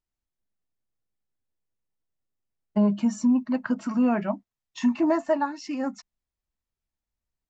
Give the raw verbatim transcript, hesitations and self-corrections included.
E, kesinlikle katılıyorum. Çünkü mesela şeyi